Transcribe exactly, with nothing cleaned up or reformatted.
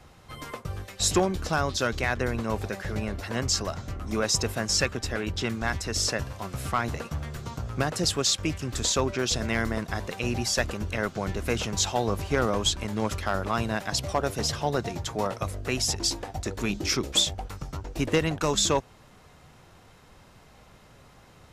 Storm clouds are gathering over the Korean peninsula, U S Defense Secretary Jim Mattis said on Friday. Mattis was speaking to soldiers and airmen at the eighty-second Airborne Division's Hall of Heroes in North Carolina as part of his holiday tour of bases to greet troops. He didn't go so